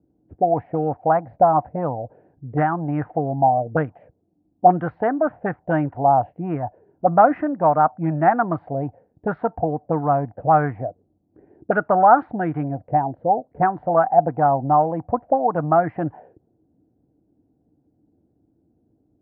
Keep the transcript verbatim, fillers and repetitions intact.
foreshore Flagstaff Hill down near Four Mile Beach. On December fifteenth last year, the motion got up unanimously to support the road closure. But at the last meeting of Council, Councillor Abigail Noley put forward a motion